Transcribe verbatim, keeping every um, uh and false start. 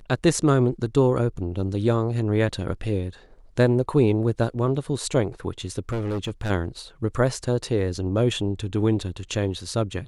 At this moment the door opened, and the young Henrietta appeared. Then the Queen, with that wonderful strength which is the privilege of parents, repressed her tears and motioned to De Winter to change the subject.